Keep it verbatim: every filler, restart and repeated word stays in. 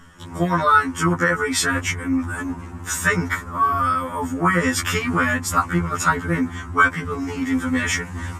online, do a bit of research and, and think uh, of words, keywords that people are typing in where people need information.